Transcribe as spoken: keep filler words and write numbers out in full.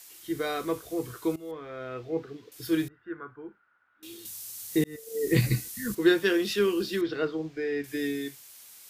qui va m'apprendre comment euh, rendre solidifier ma peau. Et on vient faire une chirurgie où je rajoute des, des,